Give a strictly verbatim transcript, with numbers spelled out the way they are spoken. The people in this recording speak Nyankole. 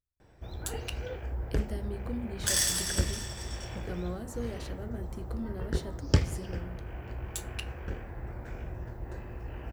Entaama ikumi n'ishatu zikaba mukama waazo yaashaba abantu ikumi na bashatu kuzironda.